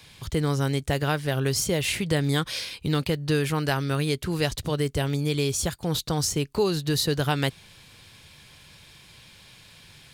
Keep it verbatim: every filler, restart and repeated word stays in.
Porté dans un état grave vers le C H U d'Amiens. Une enquête de gendarmerie est ouverte pour déterminer les circonstances et causes de ce drame.